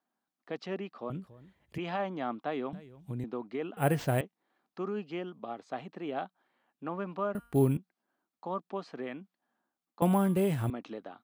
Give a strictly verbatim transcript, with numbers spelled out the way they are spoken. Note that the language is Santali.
ᱠᱟᱪᱷᱟᱹᱨᱤ ᱠᱷᱚᱱ ᱨᱤᱦᱟᱹᱭ ᱧᱟᱢ ᱛᱟᱭᱚᱢ ᱩᱱᱤ ᱫᱚ ᱜᱮᱞ ᱟᱨᱮᱥᱟᱭ ᱛᱩᱨᱩᱭ ᱜᱮᱞ ᱵᱟᱨ ᱥᱟᱹᱦᱤᱛ ᱨᱮᱭᱟᱜ ᱱᱚᱵᱷᱮᱢᱵᱚᱨ ᱯᱩᱱ ᱠᱚᱨᱯᱥ ᱨᱮᱱ ᱠᱚᱢᱟᱱᱰ ᱮ ᱦᱟᱢᱮᱴ ᱞᱮᱫᱟ ᱾